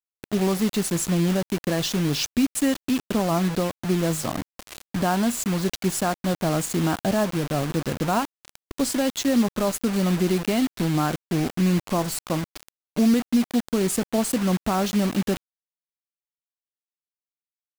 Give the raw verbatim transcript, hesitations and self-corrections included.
ulozi će se smenjivati Krešimir Špicer i Rolando Villazon. Danas muzički sat na talasima Radio Beograda dva posvećujemo proslavljenom dirigentu Marku Minkovskom, umetniku koji je sa posebnom pažnjom interpretirao